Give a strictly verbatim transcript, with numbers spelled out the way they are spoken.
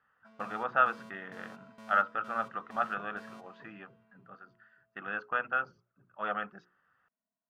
Porque vos sabes que a las personas lo que más les duele es el bolsillo. Entonces, si le descuentas, obviamente